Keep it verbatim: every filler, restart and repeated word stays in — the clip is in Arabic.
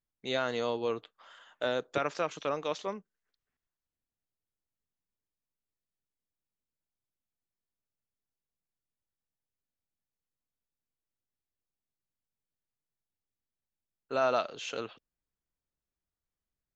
يعني اه برضه. أه بتعرف تلعب شطرنج اصلا؟ لا لا، الش-